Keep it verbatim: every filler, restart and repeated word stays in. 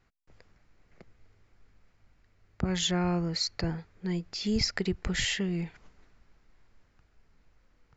пожалуйста найди скрепыши